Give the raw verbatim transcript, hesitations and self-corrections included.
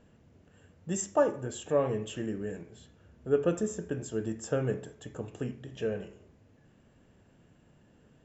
Despite the strong and chilly winds, the participants were determined to complete the journey.